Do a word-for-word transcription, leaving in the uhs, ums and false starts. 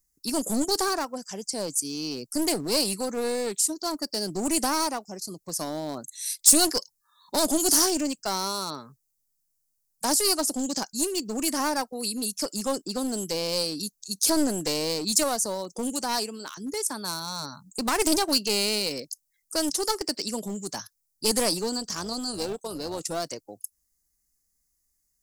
이건 공부다라고 가르쳐야지. 근데 왜 이거를 초등학교 때는 놀이다라고 가르쳐 놓고선 중학교 어 공부다 이러니까 나중에 가서 공부다 이미 놀이다라고 이미 익혀 익어 익었는데 익 익혔는데 이제 와서 공부다 이러면 안 되잖아. 이게 말이 되냐고 이게. 그러니까 초등학교 때부터 이건 공부다. 얘들아 이거는 단어는 외울 건 외워줘야 되고.